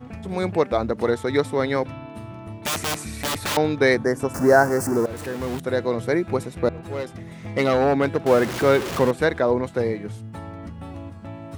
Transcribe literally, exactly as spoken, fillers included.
es muy importante, por eso yo sueño de, de esos viajes y lugares que a mí me gustaría conocer, y pues espero pues en algún momento poder conocer cada uno de ellos.